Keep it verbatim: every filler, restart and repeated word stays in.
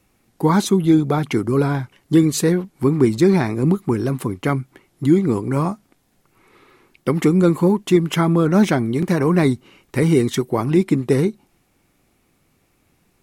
quá số dư ba triệu đô la, nhưng sẽ vẫn bị giới hạn ở mức mười lăm phần trăm dưới ngưỡng đó. Tổng trưởng Ngân khố Jim Chalmers nói rằng những thay đổi này thể hiện sự quản lý kinh tế.